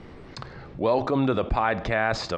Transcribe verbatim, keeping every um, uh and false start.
Welcome to the podcast of